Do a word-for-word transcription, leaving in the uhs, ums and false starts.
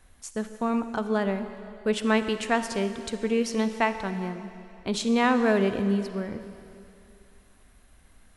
to the form of letter which might be trusted to produce an effect on him, and she now wrote it in these words.